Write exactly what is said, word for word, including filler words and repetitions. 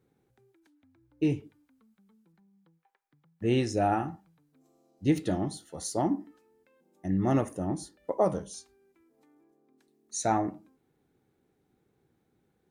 A. These are diphthongs for some and monophthongs for others. Sound